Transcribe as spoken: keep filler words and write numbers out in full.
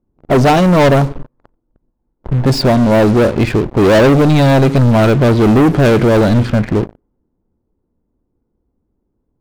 Assign और this one was the issue. कोई error भी नहीं आया, लेकिन हमारे पास जो लूप है इट वाज इनफिनिट लूप।